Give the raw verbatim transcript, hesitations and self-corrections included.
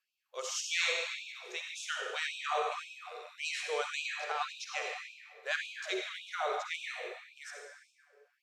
or sway you know, think a certain way, you know, based on the college game. That particular college game is